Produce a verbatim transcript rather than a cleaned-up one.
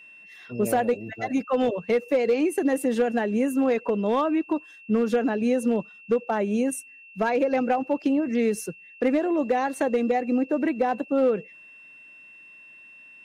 O Sardenberg é, como referência nesse jornalismo econômico, no jornalismo do país, vai relembrar um pouquinho disso. Em primeiro lugar, Sardenberg, muito obrigada por